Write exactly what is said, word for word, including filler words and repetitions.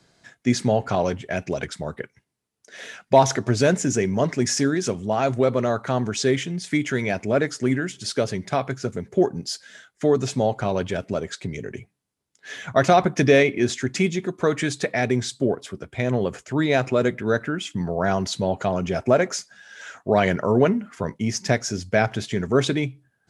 the small college athletics market. Bosca Presents is a monthly series of live webinar conversations featuring athletics leaders discussing topics of importance for the small college athletics community. Our topic today is strategic approaches to adding sports with a panel of three athletic directors from around small college athletics: Ryan Irwin from East Texas Baptist University,